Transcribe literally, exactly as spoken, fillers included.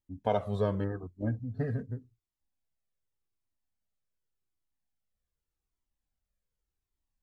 Um parafuso a menos, né?